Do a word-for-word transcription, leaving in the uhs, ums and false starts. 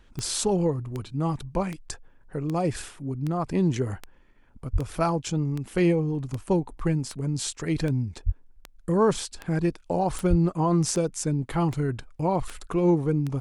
The sword would not bite, her life would not injure, but the falchion failed the folk prince when straitened. Erst had it often onsets encountered, oft cloven the